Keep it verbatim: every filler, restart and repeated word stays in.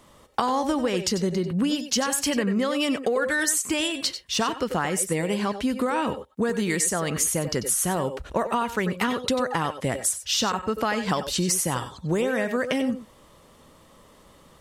All the way to the did we just hit a million orders stage? Shopify's there to help you grow. Whether you're selling scented soap or offering outdoor outfits, Shopify helps you sell wherever and